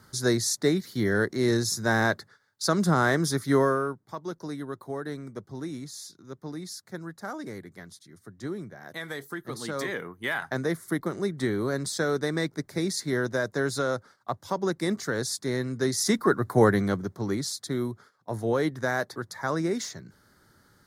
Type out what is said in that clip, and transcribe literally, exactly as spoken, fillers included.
As they state here is that sometimes if you're publicly recording the police, the police can retaliate against you for doing that. And they frequently and so, do, yeah. And they frequently do. And so they make the case here that there's a, a public interest in the secret recording of the police to avoid that retaliation.